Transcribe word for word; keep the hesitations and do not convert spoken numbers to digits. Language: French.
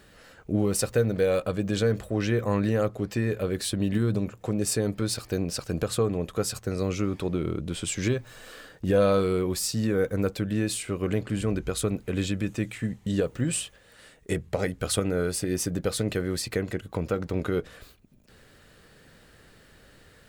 où certaines ben, avaient déjà un projet en lien à côté avec ce milieu, donc connaissaient un peu certaines, certaines personnes, ou en tout cas certains enjeux autour de, de ce sujet. Il y a euh, aussi euh, un atelier sur l'inclusion des personnes L G B T Q I A plus, et pareil, personne, euh, c'est, c'est des personnes qui avaient aussi quand même quelques contacts, donc... Euh,